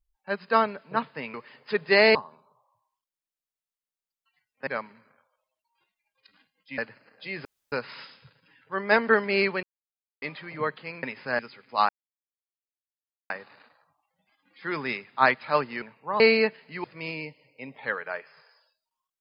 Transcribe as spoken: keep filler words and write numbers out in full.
has done nothing. Today, Jesus, remember me when you into your kingdom. And he said, Jesus replied, truly, I tell you, one day you will be with me in paradise.